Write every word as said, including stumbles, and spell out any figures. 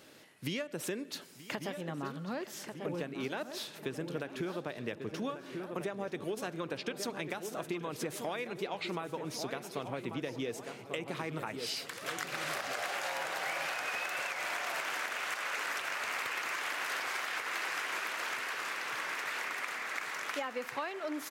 Wir, das sind Katharina Marenholz und Jan Ehlert. Wir sind Redakteure bei N D R Kultur und wir haben heute großartige Unterstützung. Ein Gast, auf den wir uns sehr freuen und die auch schon mal bei uns zu Gast war und heute wieder hier ist, Elke Heidenreich. Ja, wir freuen uns